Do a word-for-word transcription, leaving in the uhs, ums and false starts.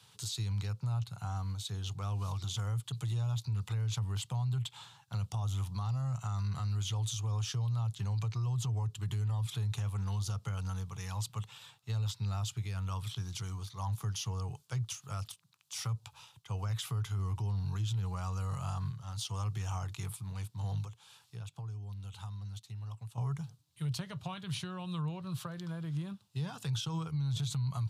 to see him getting that. Um, I say it's well, well deserved. But yeah, listen, the players have responded in a positive manner, um, and results as well shown that, you know. But loads of work to be doing, obviously, and Kevin knows that better than anybody else. But yeah, listen, last weekend, obviously, they drew with Longford, so they're a big uh, trip to Wexford, who are going reasonably well there, um, and so that'll be a hard game for them away from home. But yeah, it's probably one that him and his team are looking forward to. You would take a point, I'm sure, on the road on Friday night again? Yeah, I think so. I mean, it's just important